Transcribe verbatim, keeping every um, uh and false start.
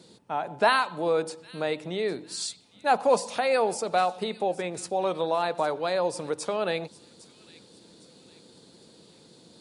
Uh, that would make news. Now, of course, tales about people being swallowed alive by whales and returning